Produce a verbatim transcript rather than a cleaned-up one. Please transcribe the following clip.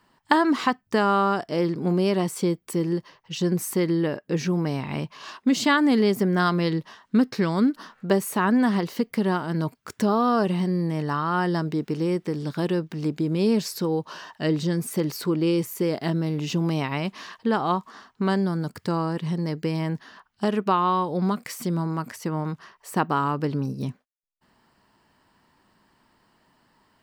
أم حتى ممارسة الجنس الجماعي. مش يعني لازم نعمل مثلهم، بس عنا هالفكرة أنه كتار هن العالم ببلاد الغرب اللي بيمارسوا الجنس الثلاثي أم الجماعي. لا، منن كتار، هن بين أربعة وماكسيموم ماكسيموم سبعة بالمية.